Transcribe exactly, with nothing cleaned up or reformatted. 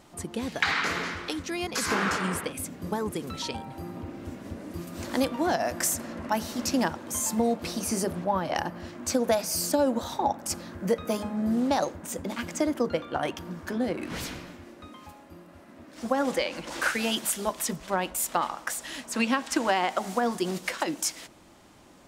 together, Adrian is going to use this welding machine. And it works by heating up small pieces of wire till they're so hot that they melt and act a little bit like glue. Welding creates lots of bright sparks, so we have to wear a welding coat.